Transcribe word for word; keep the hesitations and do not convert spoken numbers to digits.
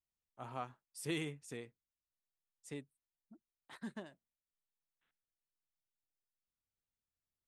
Ajá, sí, sí, sí.